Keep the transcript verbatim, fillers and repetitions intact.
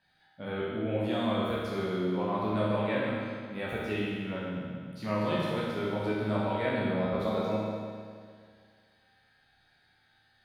heu, où on vient, heu, en fait, heu, voir un donneur d'organes. Mais en fait, il y a eu un petit malentendu parce qu'en fait, heu, quand vous êtes donneur d'organes, heu, on n'a pas besoin d'attendre